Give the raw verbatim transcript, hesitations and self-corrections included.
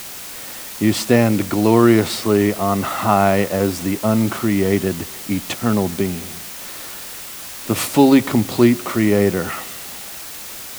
You stand gloriously on high as the uncreated, eternal being, the fully complete creator.